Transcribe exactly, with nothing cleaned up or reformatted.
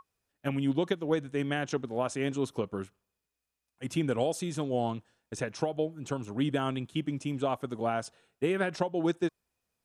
And when you look at the way that they match up with the Los Angeles Clippers, a team that all season long has had trouble in terms of rebounding, keeping teams off of the glass, they have had trouble with this